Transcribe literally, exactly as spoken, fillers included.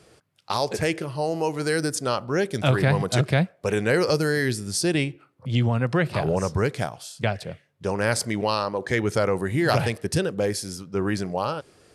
I'll take a home over there that's not brick in three one one two. Okay. But in other areas of the city, you want a brick house. I want a brick house. Gotcha. Don't ask me why I'm okay with that over here. Right. I think the tenant base is the reason why.